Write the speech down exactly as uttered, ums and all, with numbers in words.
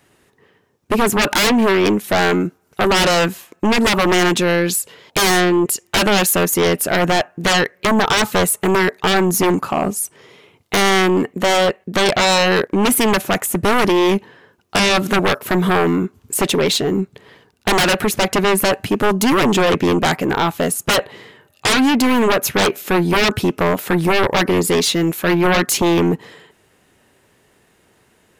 Because what I'm hearing from a lot of mid-level managers and other associates are that they're in the office and they're on Zoom calls, and that they are missing the flexibility of the work from home situation. Another perspective is that people do enjoy being back in the office, but are you doing what's right for your people, for your organization, for your team?